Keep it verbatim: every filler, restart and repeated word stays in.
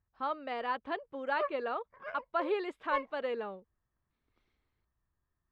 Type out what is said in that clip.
हम मैराथन पूरा केलहुँ आ पहिल स्थान पर अयलहुँ।